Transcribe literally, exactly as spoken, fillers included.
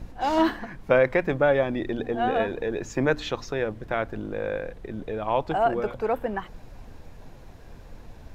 فكاتب بقى يعني ال ال السمات الشخصيه بتاعه العاطف. اه دكتوراه في النحت.